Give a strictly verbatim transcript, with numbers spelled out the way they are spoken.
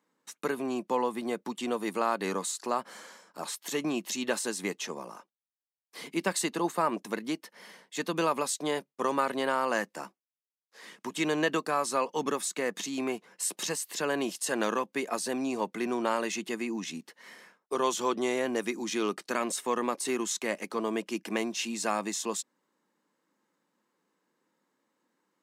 V první polovině Putinovy vlády rostla a střední třída se zvětšovala. I tak si troufám tvrdit, že to byla vlastně promarněná léta. Putin nedokázal obrovské příjmy z přestřelených cen ropy a zemního plynu náležitě využít. Rozhodně je nevyužil k transformaci ruské ekonomiky k menší závislosti